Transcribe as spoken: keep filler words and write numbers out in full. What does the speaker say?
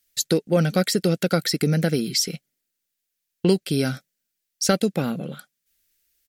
vuonna kaksituhattakaksikymmentäviisi. Lukija Satu Paavola.